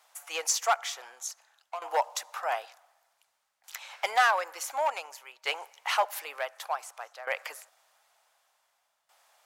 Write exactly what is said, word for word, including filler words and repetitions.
the instructions on what to pray. And now in this morning's reading, helpfully read twice by Derek, because